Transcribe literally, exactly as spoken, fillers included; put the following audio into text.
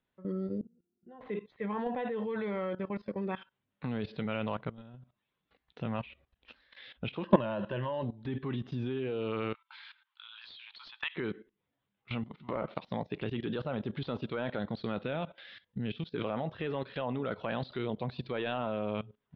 Euh, non, c'est c'est vraiment pas des rôles, euh, des rôles secondaires. Oui, c'était maladroit comme. euh, Ça marche. Je trouve qu'on a tellement dépolitisé euh, les sujets de société que. J'aime pas forcément, c'est classique de dire ça, mais t'es plus un citoyen qu'un consommateur. Mais je trouve que c'est vraiment très ancré en nous la croyance qu'en tant que citoyen, euh,